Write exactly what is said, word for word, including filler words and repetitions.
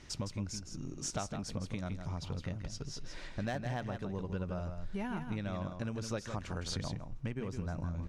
smoking, s- stopping smoking on hospital campuses, and that had like a little bit of a, yeah, you know, and it was like controversial. Maybe it wasn't that long